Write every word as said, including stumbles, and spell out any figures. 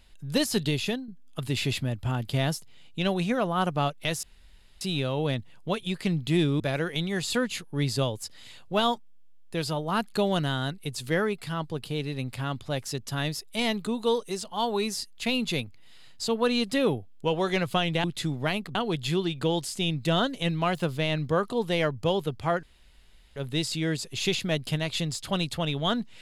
This edition of the SHSMD podcast, you know, we hear a lot about S E O and what you can do better in your search results. Well, there's a lot going on. It's very complicated and complex at times, and Google is always changing. So what do you do? Well, we're going to find out to rank out with Julie Goldstein Dunn and Martha Van Berkel. They are both a part of this year's SHSMD Connections twenty twenty-one.